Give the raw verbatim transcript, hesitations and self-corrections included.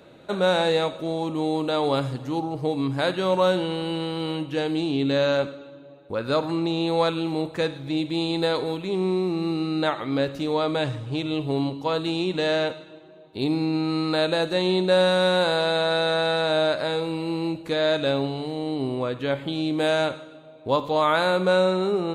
ما يقولون واهجرهم هجرا جميلا وذرني والمكذبين أولي النعمة ومهلهم قليلا إن لدينا أنكالا وجحيما وطعاما